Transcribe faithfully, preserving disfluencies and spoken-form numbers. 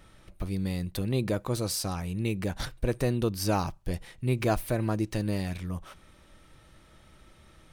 Pavimento. Nigga, cosa sai? Nigga, pretendo zappe. Nigga, afferma di tenerlo.